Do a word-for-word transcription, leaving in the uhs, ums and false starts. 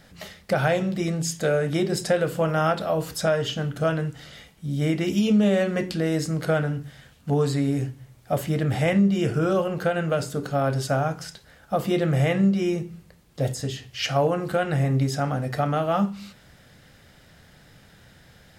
Geheimdienste jedes Telefonat aufzeichnen können, jede E-Mail mitlesen können, wo sie auf jedem Handy hören können, was du gerade sagst, auf jedem Handy letztlich schauen können. Handys haben eine Kamera.